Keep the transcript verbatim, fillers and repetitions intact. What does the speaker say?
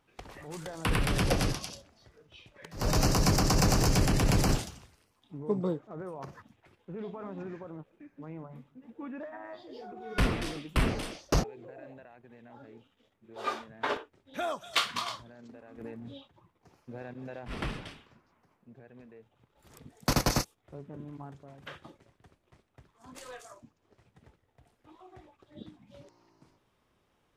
बहुत डैमेज ओ भाई अबे वाह सुशील ऊपर में सुशील ऊपर में वहीं वहीं कुछ रे घर अंदर आके देना भाई जो मेरा है घर अंदर आके देना घर अंदर आ घर में दे कोई तो नहीं मार पाया